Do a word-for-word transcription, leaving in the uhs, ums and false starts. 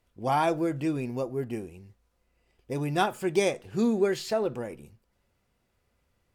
why we're doing what we're doing. May we not forget who we're celebrating.